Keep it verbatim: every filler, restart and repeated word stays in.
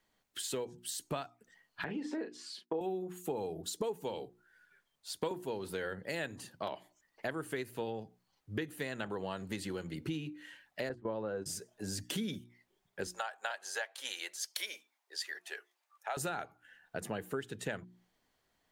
So, spot. How do you say it? Spofo. Spofo. Spofo is there. And, oh, ever faithful, big fan, number one, Visio M V P, as well as Zki. It's not, not Zeki, it's Zki is here too. How's that? That's my first attempt.